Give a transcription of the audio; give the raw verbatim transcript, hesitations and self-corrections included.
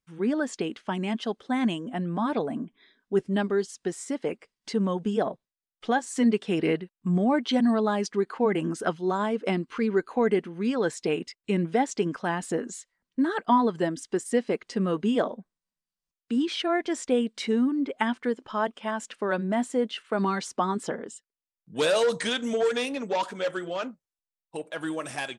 real estate financial planning and modeling with numbers specific to Mobile, plus syndicated, more generalized recordings of live and pre-recorded real estate investing classes, not all of them specific to Mobile. Be sure to stay tuned after the podcast for a message from our sponsors. Well, good morning and welcome everyone. Hope everyone had a